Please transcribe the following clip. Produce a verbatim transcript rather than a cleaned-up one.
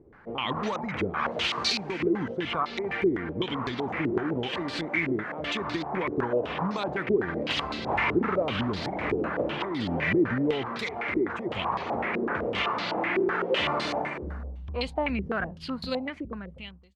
Aguadilla, W Z S noventa y dos punto uno F M H D cuatro, Mayagüez. Radio Grito, el medio que te lleva. Esta emisora, sus dueños y comerciantes.